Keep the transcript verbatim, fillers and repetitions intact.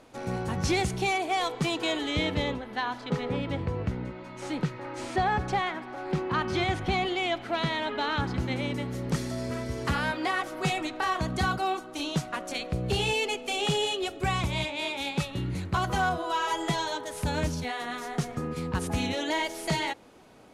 I just can't help thinking living without you, baby. See, sometimes I just can't live crying about you, baby. I'm not worried about a doggone thing. I take anything you bring. Although I love the sunshine, I still let sad.